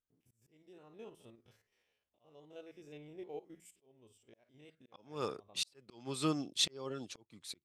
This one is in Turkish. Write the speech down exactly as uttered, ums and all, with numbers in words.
Zengin, anlıyor musun? Onlardaki zenginlik o üç domuz veya inek bile Ama adam. işte domuzun şey oranı çok yüksek.